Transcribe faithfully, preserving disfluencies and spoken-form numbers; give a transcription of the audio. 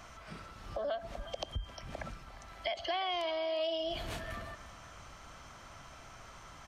Uh-huh. Let's play!